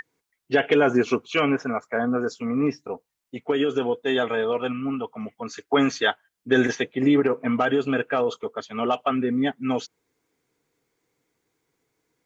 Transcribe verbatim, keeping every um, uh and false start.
ya que las disrupciones en las cadenas de suministro y cuellos de botella alrededor del mundo como consecuencia del desequilibrio en varios mercados que ocasionó la pandemia nos